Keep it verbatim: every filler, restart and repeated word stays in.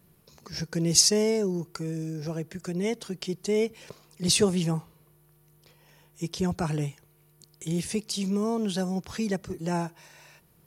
que je connaissais ou que j'aurais pu connaître, qui étaient les survivants et qui en parlaient. Et effectivement, nous avons pris la, la,